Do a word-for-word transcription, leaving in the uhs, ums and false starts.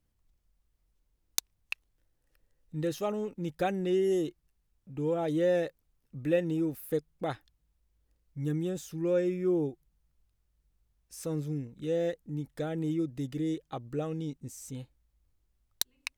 Inda suanu ni kanne doa ye bleni fekpa nyamie sulo yo sanzun ye ni kanne yo degre ablauni nsien.